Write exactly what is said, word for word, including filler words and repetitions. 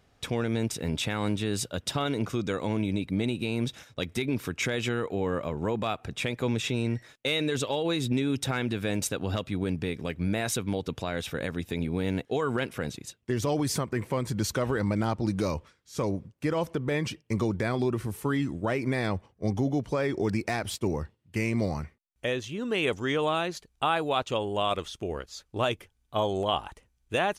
tournaments and challenges. A ton include their own unique mini games like digging for treasure or a robot Pachinko machine. And there's always new timed events that will help you win big, like massive multipliers for everything you win or rent frenzies. There's always something fun to discover in Monopoly Go. So get off the bench and go download it for free right now on Google Play or the App Store. Game on. As you may have realized, I watch a lot of sports, like a lot. That's